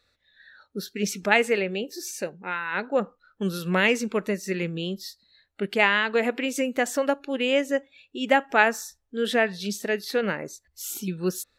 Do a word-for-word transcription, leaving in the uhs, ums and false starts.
Os principais elementos são a água, um dos mais importantes elementos, porque a água é a representação da pureza e da paz nos jardins tradicionais. Se você